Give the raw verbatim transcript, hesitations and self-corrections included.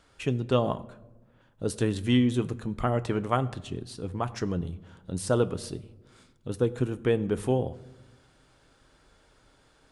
in the dark as to his views of the comparative advantages of matrimony and celibacy as they could have been before.